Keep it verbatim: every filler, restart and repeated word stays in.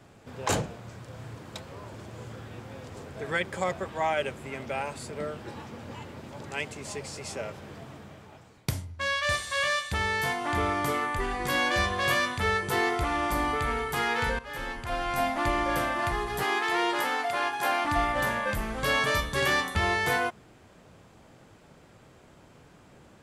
And, uh, the red carpet ride of the Ambassador, nineteen sixty-seven.